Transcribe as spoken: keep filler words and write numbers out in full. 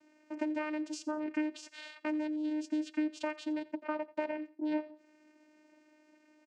Broken down into smaller groups, and then use these groups to actually make the product better. Yeah.